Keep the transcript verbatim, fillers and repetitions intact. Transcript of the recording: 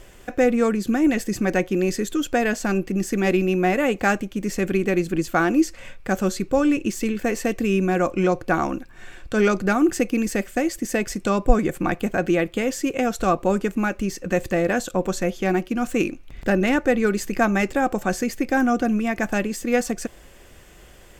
Περιορισμένες τις μετακινήσεις τους πέρασαν την σημερινή μέρα οι κάτοικοι της ευρύτερης Βρισβάνης, καθώς η πόλη εισήλθε σε τριήμερο lockdown. Το lockdown ξεκίνησε χθες στις έξι το απόγευμα και θα διαρκέσει έως το απόγευμα της Δευτέρας, όπως έχει ανακοινωθεί. Τα νέα περιοριστικά μέτρα αποφασίστηκαν όταν μια καθαρίστρια